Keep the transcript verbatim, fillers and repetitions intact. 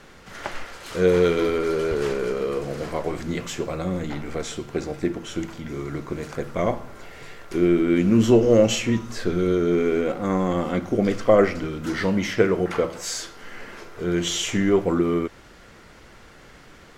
Euh, on va revenir sur Alain, il va se présenter pour ceux qui ne le, le connaîtraient pas. Euh, nous aurons ensuite euh, un, un court-métrage de, de Jean-Michel Roperts euh, sur le